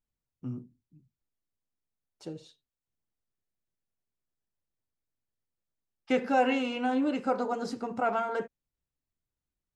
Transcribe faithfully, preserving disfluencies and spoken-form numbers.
Mm. Cioè, che carino, io mi ricordo quando si compravano le